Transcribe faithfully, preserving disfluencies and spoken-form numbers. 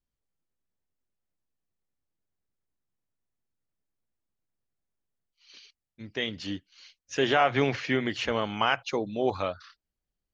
Entendi. Você já viu um filme que chama Mate ou Morra?